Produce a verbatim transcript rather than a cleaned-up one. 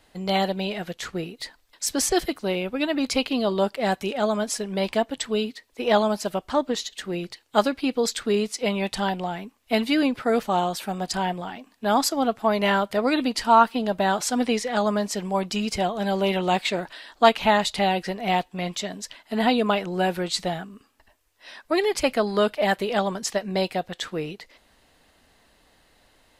Anatomy of a tweet. Specifically, we're going to be taking a look at the elements that make up a tweet, the elements of a published tweet, other people's tweets in your timeline, and viewing profiles from the timeline. And I also want to point out that we're going to be talking about some of these elements in more detail in a later lecture, like hashtags and at mentions, and how you might leverage them. We're going to take a look at the elements that make up a tweet.